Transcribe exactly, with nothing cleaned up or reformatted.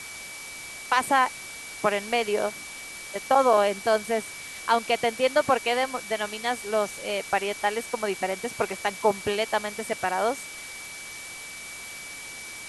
pasa por en medio de todo. Entonces, aunque te entiendo por qué de, denominas los eh, parietales como diferentes, porque están completamente separados,